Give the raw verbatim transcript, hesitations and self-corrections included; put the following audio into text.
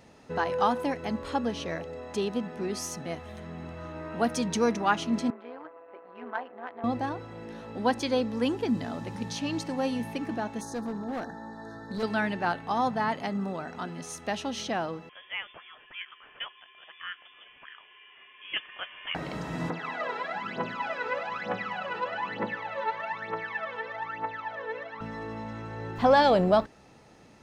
by author and publisher David Bruce Smith. What did George Washington do that you might not know about? What did Abe Lincoln know that could change the way you think about the Civil War? You'll learn about all that and more on this special show. Hello and welcome